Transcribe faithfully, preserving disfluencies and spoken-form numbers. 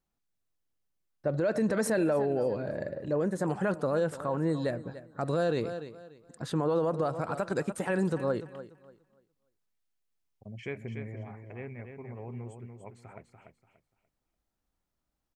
طب دلوقتي انت مثلا لو لو انت سمحوا لك تغير في قوانين اللعبه هتغير ايه؟ عشان الموضوع ده برضه اعتقد اكيد في حاجه لازم تتغير. انا شايف ان حاليا هي الفورمولا واحد وصلت لاقصى حاجه.